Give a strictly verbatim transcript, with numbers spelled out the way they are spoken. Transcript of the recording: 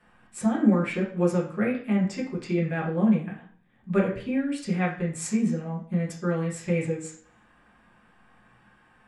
Sun worship was of great antiquity in Babylonia, but appears to have been seasonal in its earliest phases.